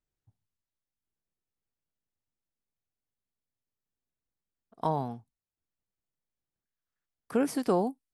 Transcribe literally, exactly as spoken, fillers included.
어, 그럴 수도.